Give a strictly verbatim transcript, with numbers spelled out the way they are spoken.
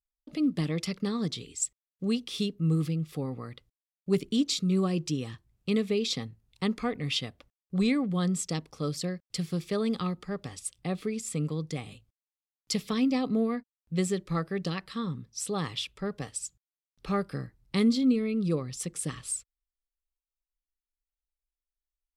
developing better technologies. We keep moving forward. With each new idea, innovation, and partnership, we're one step closer to fulfilling our purpose every single day. To find out more, visit parker.com slash purpose. Parker, engineering your success.